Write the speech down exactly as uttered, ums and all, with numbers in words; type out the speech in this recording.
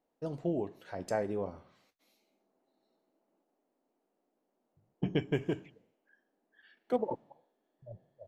ไม่ต้องพูดหายใจดีกว่าก็บอก